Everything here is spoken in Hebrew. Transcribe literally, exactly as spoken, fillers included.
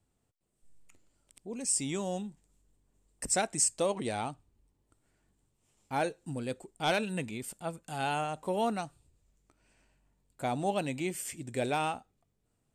ולסיום, קצת היסטוריה על, מולק... על נגיף הקורונה. כאמור, הנגיף התגלה